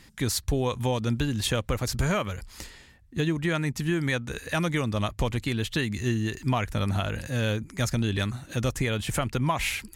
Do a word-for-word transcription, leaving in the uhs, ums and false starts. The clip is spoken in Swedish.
fokus på vad en bilköpare faktiskt behöver. Jag gjorde ju en intervju med en av grundarna, Patrik Illerstig, i marknaden här eh, ganska nyligen, daterad tjugofemte mars.